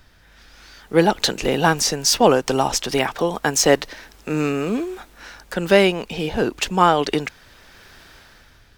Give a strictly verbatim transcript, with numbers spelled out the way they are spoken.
Reluctantly, Lansin swallowed the last of the apple, and said, "Mm?" conveying, he hoped, mild interest.